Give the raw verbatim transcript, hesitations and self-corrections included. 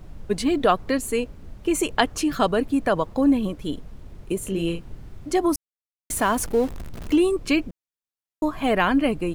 मुझे डॉक्टर से किसी अच्छी खबर की तवक्को नहीं थी, इसलिए जब उस सास को क्लीन चिट वो हैरान रह गई।